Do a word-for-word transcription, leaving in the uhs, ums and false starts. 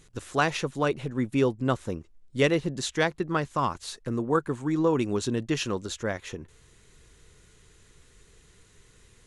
The flash of light had revealed nothing, yet it had distracted my thoughts, and the work of reloading was an additional distraction.